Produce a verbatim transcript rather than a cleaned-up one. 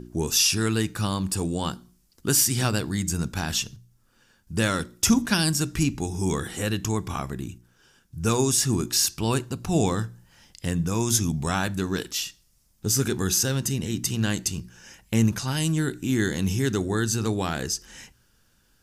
will surely come to want. Let's see how that reads in the Passion. There are two kinds of people who are headed toward poverty: those who exploit the poor and those who bribe the rich. Let's look at verse seventeen, eighteen, nineteen. Incline your ear and hear the words of the wise.